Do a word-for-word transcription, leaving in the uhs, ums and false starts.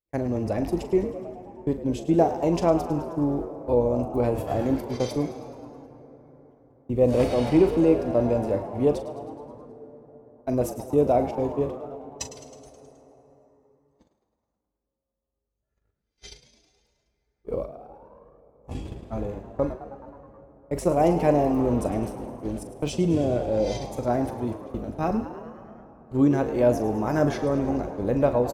kann er nur in seinem Zug spielen. Fügt einem Spieler einen Schadenspunkt zu und du erhältst einen Lebenspunkt dazu. Die werden direkt auf den Friedhof gelegt und dann werden sie aktiviert. Anders wie es hier dargestellt wird. Ja. Alle, komm. Hexereien kann er nur in seinem Zug spielen. Es gibt verschiedene äh, Hexereien für die verschiedenen Farben. Grün hat eher so Mana-Beschleunigung, also Länder raus.